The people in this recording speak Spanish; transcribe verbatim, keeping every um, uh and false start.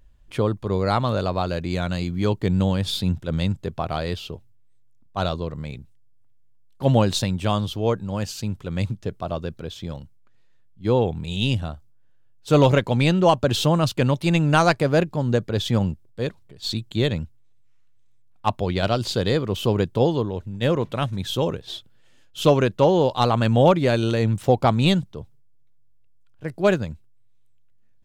Echó el programa de la valeriana y vio que no es simplemente para eso, para dormir. Como el Saint John's Wort no es simplemente para depresión. Yo, mi hija, se los recomiendo a personas que no tienen nada que ver con depresión, pero que sí quieren apoyar al cerebro, sobre todo los neurotransmisores, sobre todo a la memoria, el enfocamiento. Recuerden,